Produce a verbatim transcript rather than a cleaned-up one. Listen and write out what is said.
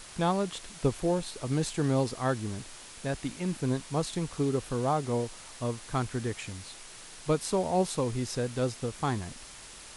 acknowledged the force of Mister Mill's argument that the infinite must include a farrago of contradictions. But so also, he said, does the finite.